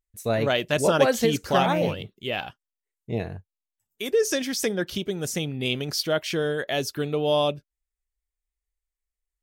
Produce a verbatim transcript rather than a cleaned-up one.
It's like, right, that's not a key plot point. Yeah. Yeah. It is interesting they're keeping the same naming structure as Grindelwald.